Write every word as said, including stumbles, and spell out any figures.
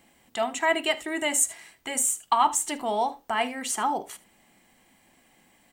Don't try to get through this, this obstacle by yourself.